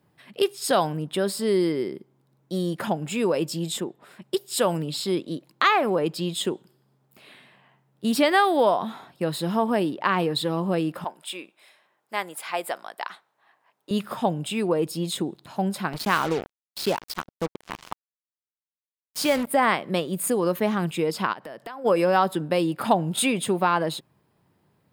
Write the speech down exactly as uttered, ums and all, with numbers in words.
一种你就是以恐惧为基础，一种你是以爱为基础。以前的我有时候会以爱，有时候会以恐惧，那你猜怎么打？以恐惧为基础，通常下落下场都不太好。现在每一次我都非常觉察的，当我又要准备以恐惧出发的时候，